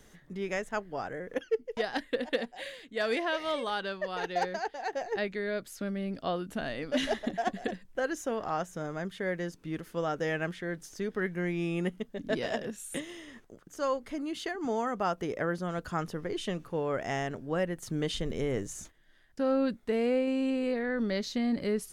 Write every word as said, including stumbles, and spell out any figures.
Do you guys have water? Yeah. Yeah, we have a lot of water. I grew up swimming all the time. That is so awesome. I'm sure it is beautiful out there, and I'm sure it's super green. Yes. So can you share more about the Arizona Conservation Corps and what its mission is? So their mission is